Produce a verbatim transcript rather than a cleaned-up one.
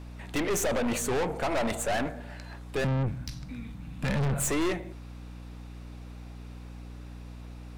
Dem ist aber nicht so, kann gar nicht sein, denn der N R C